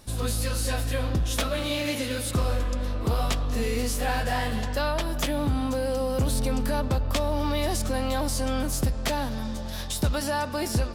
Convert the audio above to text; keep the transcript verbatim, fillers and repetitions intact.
Спустился в трюм, чтобы не видеть людской вот и страданий. Тот трюм был русским кабаком. Я склонялся над стаканом, чтобы забыть, забыть